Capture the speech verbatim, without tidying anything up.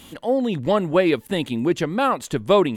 only one way of thinking, which amounts to voting